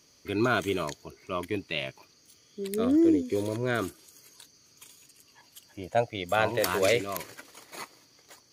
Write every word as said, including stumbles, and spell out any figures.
กันมาพี่น้องคนลอกจนแตกอ๋อตัวนี้จุ่มงามๆผีทั้งผีบานแต่สวย